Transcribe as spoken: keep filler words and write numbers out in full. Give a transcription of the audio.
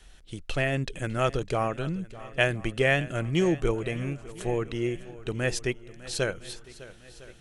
He planted another garden and began a new building for the domestic serfs.